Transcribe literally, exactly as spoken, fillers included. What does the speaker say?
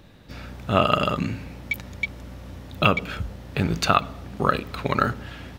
um, up in the top right corner.